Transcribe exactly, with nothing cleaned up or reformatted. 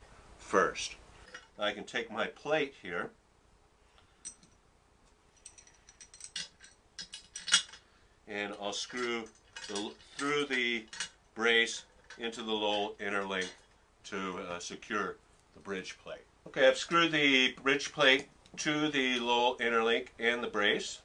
first. I can take my plate here and I'll screw the, through the brace into the little inner link to uh, secure the bridge plate. Okay, I've screwed the bridge plate to the little inner link and the brace.